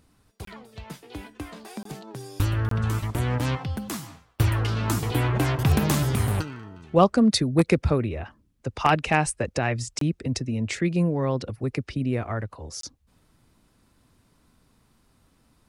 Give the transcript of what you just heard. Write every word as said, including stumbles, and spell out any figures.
Welcome to Wikipedia, the podcast that dives deep into the intriguing world of Wikipedia articles.